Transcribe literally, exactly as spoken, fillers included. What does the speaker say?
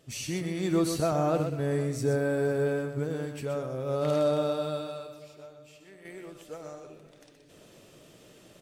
شیر و سر نیزه بکف، شمشیر و سر